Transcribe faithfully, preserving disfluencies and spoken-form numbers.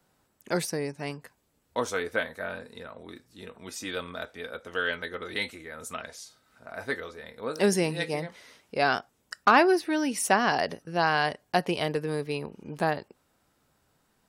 Or so you think. Or so you think. Uh, you know, we you know we see them at the at the very end. They go to the Yankee game. It's nice. I think it was the Yankee. Was it? It was the Yankee, Yankee game. game. Yeah, I was really sad that at the end of the movie that